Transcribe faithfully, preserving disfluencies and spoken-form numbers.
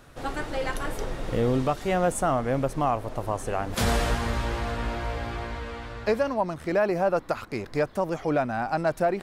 فقط ليلى قاسم؟ والبقية بسامة بهم بس ما أعرف التفاصيل عنه. إذن ومن خلال هذا التحقيق يتضح لنا أن تاريخ